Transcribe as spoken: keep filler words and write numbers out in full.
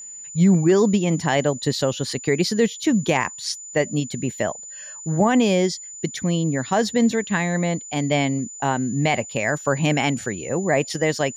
you will be entitled to Social Security. So there's two gaps that need to be filled. One is between your husband's retirement and then um, Medicare for him and for you, right? So there's like